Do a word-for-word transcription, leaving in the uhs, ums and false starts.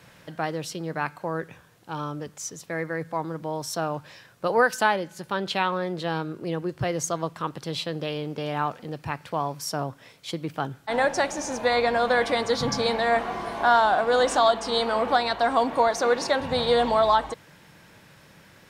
by their senior backcourt. Um, it's, it's very, very formidable. So, but we're excited. It's a fun challenge. Um, you know, we play this level of competition day in, day out in the Pac twelve, so it should be fun. I know Texas is big. I know they're a transition team. They're uh, a really solid team, and we're playing at their home court, so we're just going to be even more locked in.